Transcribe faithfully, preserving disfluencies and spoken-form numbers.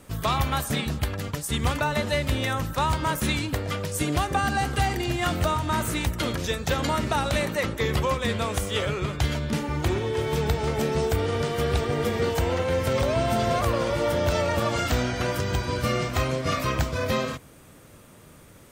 Pharmacie, Simone Ballet ni en pharmacie. Simone Ballet ni en pharmacie. Tout jeune Simone Ballet que voler dans le ciel.